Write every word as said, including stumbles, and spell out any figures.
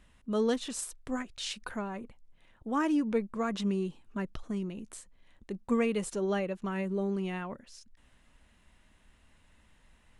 "Malicious sprite," she cried, "why do you begrudge me my playmates, the greatest delight of my lonely hours?"